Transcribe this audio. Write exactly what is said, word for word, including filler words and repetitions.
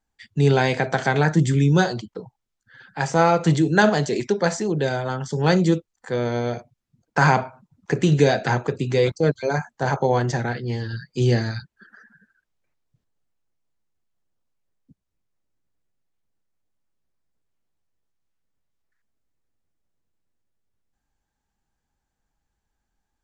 nilai katakanlah tujuh puluh lima gitu. Asal tujuh puluh enam aja itu pasti udah langsung lanjut ke tahap ketiga. Tahap ketiga itu adalah tahap wawancaranya. Iya,